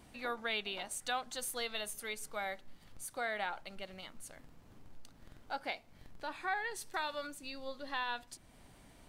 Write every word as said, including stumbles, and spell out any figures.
your radius. Don't just leave it as three squared. Square it out and get an answer. Okay, the hardest problems you will have to